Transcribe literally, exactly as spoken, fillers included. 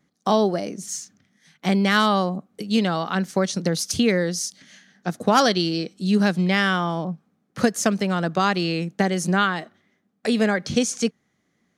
always. And now, you know, unfortunately, there's tiers of quality. You have now put something on a body that is not even artistic.